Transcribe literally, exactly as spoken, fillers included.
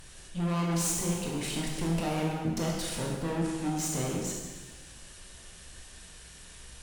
You are mistaken if you think I am dead for both these days.